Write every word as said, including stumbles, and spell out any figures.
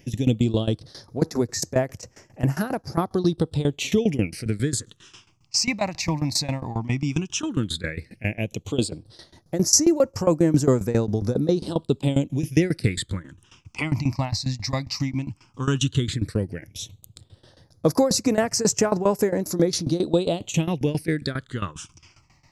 is going to be like, what to expect, and how to properly prepare children for the visit. See about a children's center or maybe even a children's day at the prison, and see what programs are available that may help the parent with their case plan, parenting classes, drug treatment, or education programs. Of course, you can access Child Welfare Information Gateway at child welfare dot gov.